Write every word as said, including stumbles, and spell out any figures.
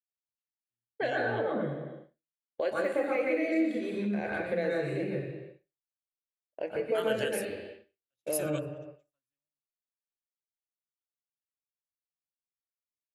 Não, pode ser qualquer igreja aqui, aqui em Brasília. Aqui Ah, quando. mas já que você, esse negócio Ah,